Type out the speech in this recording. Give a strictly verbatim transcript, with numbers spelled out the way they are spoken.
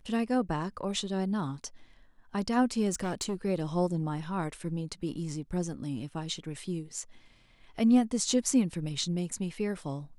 Should I go back, or should I not? I doubt he has got too great a hold in my heart for me to be easy presently if I should refuse. And yet this gypsy information makes me fearful.